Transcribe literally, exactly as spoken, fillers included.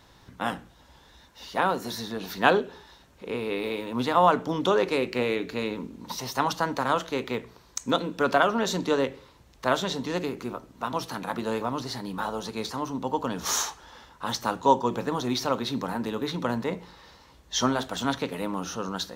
Ah, ya, desde el final eh, hemos llegado al punto de que, que, que estamos tan tarados que... que no, pero tarados no en el sentido de... Tarados en el sentido de que, que vamos tan rápido, de que vamos desanimados, de que estamos un poco con el... Uff, hasta el coco y perdemos de vista lo que es importante. Y lo que es importante son las personas que queremos, son nuestras